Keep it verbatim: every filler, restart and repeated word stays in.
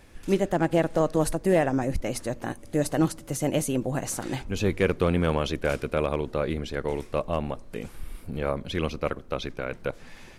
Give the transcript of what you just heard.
Mitä tämä kertoo tuosta työelämäyhteistyöstä? Nostitte sen esiin puheessanne. No se kertoo nimenomaan sitä, että täällä halutaan ihmisiä kouluttaa ammattiin. Ja silloin se tarkoittaa sitä, että